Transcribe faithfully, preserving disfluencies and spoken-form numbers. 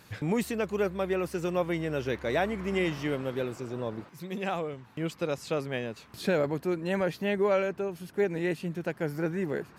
Mój syn akurat ma wielosezonowy i nie narzeka. Ja nigdy nie jeździłem na wielosezonowych. Zmieniałem. Już teraz trzeba zmieniać. Trzeba, bo tu nie ma śniegu, ale to wszystko jedno. Jesień to taka zdradliwa jest.